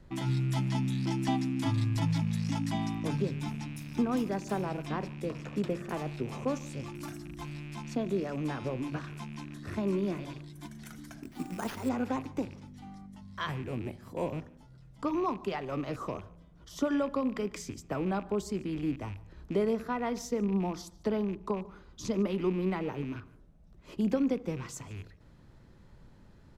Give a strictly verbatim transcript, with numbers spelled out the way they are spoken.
Oye, no irás a largarte y dejar a tu José. Sería una bomba. Genial. ¿Vas a largarte? A lo mejor. ¿Cómo que a lo mejor? Solo con que exista una posibilidad de dejar a ese mostrenco se me ilumina el alma. ¿Y dónde te vas a ir?